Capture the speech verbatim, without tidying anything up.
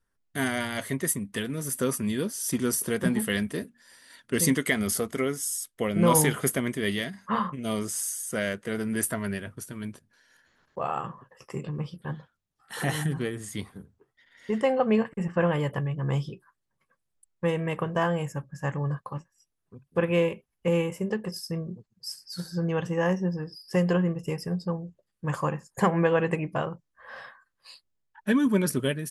A agentes internos de Estados Unidos sí los tratan Ujú, diferente, pero sí. siento que a nosotros, por no ser No. justamente de allá, ¡Ah! nos ah, tratan de esta manera, justamente. Wow, el estilo mexicano. Tremendo. Pues sí. Yo tengo amigos que se fueron allá también a México. Me, me contaban eso, pues algunas cosas. Porque eh, siento que sus, in- sus universidades y sus centros de investigación son mejores, son mejores equipados. Hay muy buenos lugares.